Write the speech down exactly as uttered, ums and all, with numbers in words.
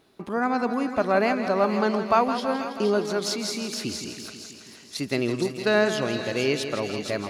Al programa d'avui parlarem de la menopausa i l'exercici físic. Si teniu dubtes o interès per algun tema